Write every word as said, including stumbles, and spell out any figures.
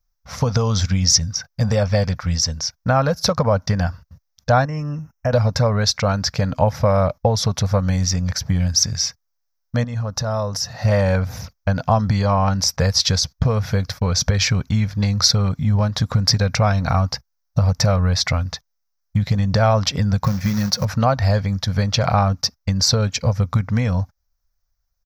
for those reasons, and they are valid reasons. Now let's talk about dinner. Dining at a hotel restaurant can offer all sorts of amazing experiences. Many hotels have an ambiance that's just perfect for a special evening, so you want to consider trying out the hotel restaurant. You can indulge in the convenience of not having to venture out in search of a good meal